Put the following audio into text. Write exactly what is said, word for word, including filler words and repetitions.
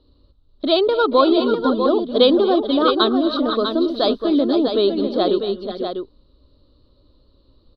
రెండవ బోయర్ యుద్ధంలో రెండు వైపులా అన్వేషణ కోసం సైకిళ్లను ఉపయోగించారు.